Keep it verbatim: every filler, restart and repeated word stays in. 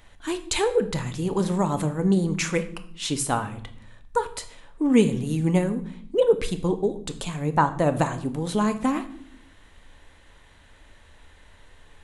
"I told Daddy it was rather a mean trick," she sighed. "But really, you know, new people ought to carry about their valuables like that."